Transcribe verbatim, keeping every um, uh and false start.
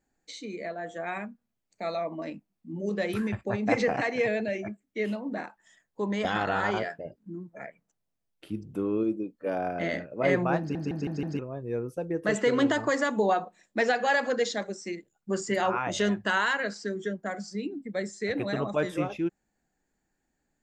ela já fala, ó, mãe, muda aí, me põe vegetariana aí, porque não dá. Comer raia, não vai. Que doido, cara. É, Vai, é maneiro, muito... maneiro. Eu não sabia Mas tem muita não. coisa boa. Mas agora eu vou deixar você, você ao ah, jantar, é. seu jantarzinho, que vai ser, é não é? Tu não uma pode feijoada. sentir o